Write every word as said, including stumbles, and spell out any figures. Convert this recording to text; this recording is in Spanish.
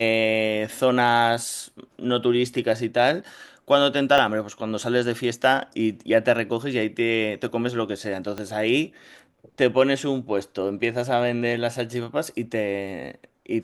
eh, zonas no turísticas y tal. ¿Cuándo te entra el hambre? Pues cuando sales de fiesta y ya te recoges y ahí te, te comes lo que sea. Entonces ahí te pones un puesto, empiezas a vender las salchipapas y te, y